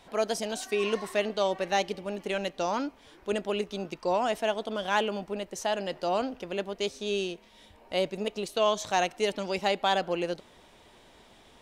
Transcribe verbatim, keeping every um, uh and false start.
Πρόταση ενός φίλου που φέρνει το παιδάκι του που είναι τριών ετών, που είναι πολύ κινητικό. Έφερα εγώ το μεγάλο μου που είναι τεσσάρων ετών και βλέπω ότι έχει, επειδή είναι κλειστός χαρακτήρας, τον βοηθάει πάρα πολύ.